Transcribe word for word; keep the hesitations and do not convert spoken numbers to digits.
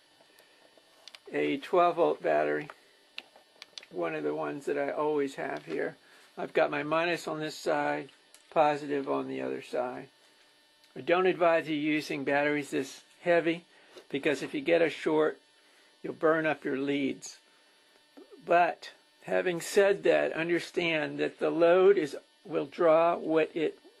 a twelve volt battery, one of the ones that I always have here. I've got my minus on this side, positive on the other side. I don't advise you using batteries this heavy, because if you get a short, you'll burn up your leads. But having said that, understand that the load is will draw what it